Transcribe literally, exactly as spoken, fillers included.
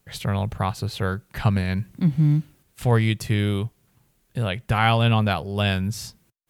external processor come in mm-hmm. for you to like dial in on that lens